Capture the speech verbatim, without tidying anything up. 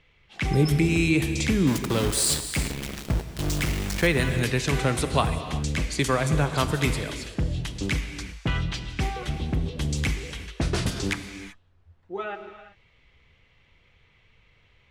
Maybe too close. Trade in and additional terms apply. See Verizon dot com for details. What?